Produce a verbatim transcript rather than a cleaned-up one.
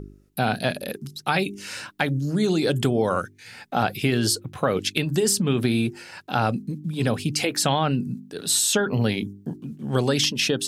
Uh, I I really adore uh, his approach. In this movie, um, you know, he takes on certainly relationships